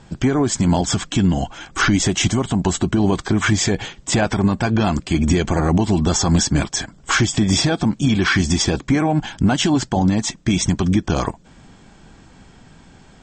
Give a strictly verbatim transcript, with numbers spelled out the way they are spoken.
Первый снимался в кино. В шестьдесят четвёртом поступил в открывшийся театр на Таганке, где проработал до самой смерти. В шестидесятом или шестьдесят первом начал исполнять песни под гитару.